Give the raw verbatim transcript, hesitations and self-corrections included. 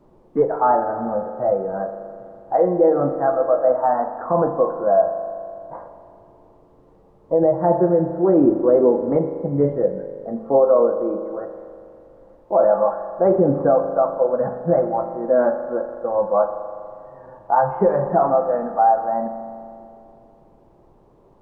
bit higher than I'm going to pay, you know. I didn't get it on camera, but they had comic books there. And they had them in sleeves labeled mint condition and four dollars each, which, whatever. They can sell stuff for whatever they want to. They're a thrift store, but I'm sure as hell not going to buy a random